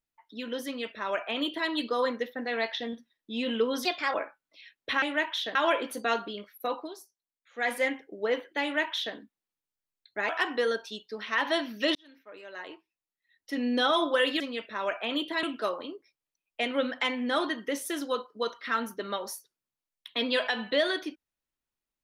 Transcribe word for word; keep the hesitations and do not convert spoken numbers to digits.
you're losing your power. Anytime you go in different directions, you lose your power. Direction. Power, it's about being focused, present with direction, right? Ability to have a vision for your life, to know where you're using your power anytime you're going, and, rem- and know that this is what, what counts the most. And your ability